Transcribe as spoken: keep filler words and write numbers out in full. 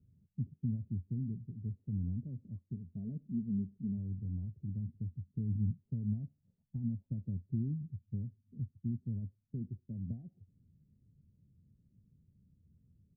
Interesting what you're saying, that the fundamentals are still valid, even if, you know, the market landscape is changing so much. Anna said that too, the first speaker, let's take a step back.